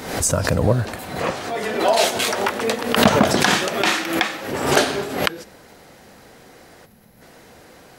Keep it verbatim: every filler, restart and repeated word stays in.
It's not going to work.